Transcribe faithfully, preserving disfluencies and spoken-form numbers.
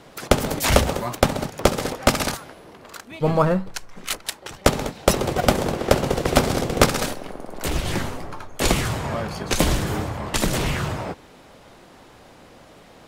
One more here. Why is this